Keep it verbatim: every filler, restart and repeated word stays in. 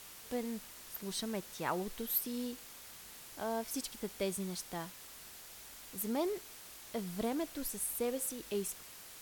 слушаме тялото си, а, всичките тези неща. За мен времето със себе си е